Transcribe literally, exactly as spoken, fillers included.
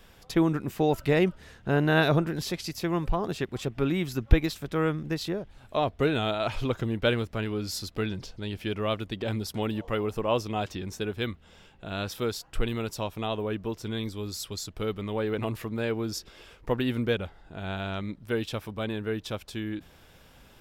two hundred fourth game and uh, one hundred sixty-two run partnership, which I believe is the biggest for Durham this year. Oh, brilliant. Uh, look, I mean, betting with Bunny was, was brilliant. I think if you had arrived at the game this morning, you probably would have thought I was the ninety instead of him. Uh, his first twenty minutes, half an hour, the way he built an innings was, was superb, and the way he went on from there was probably even better. Um, very chuffed for Bunny and very chuffed to